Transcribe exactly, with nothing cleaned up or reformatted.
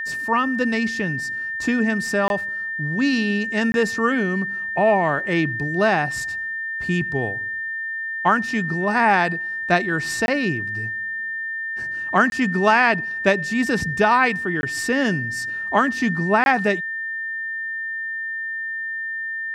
from the nations to himself, we in this room are a blessed people. Aren't you glad that you're saved? Aren't you glad that Jesus died for your sins? Aren't you glad that